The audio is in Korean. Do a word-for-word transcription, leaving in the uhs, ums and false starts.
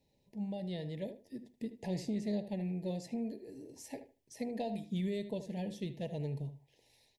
뿐만이 아니라 당신이 생각하는 거 생, 생각 이외의 것을 할 수 있다라는 거.